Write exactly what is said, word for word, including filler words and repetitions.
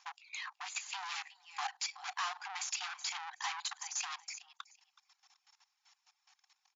with fear, but Alchemist Hampton out of the seat.